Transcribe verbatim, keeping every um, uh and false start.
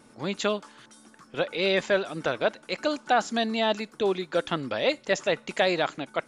घुइँचो र AFL अन्तर्गत एकल तास्मानियाली टोली गठन भए त्यसलाई टिकाइराख्न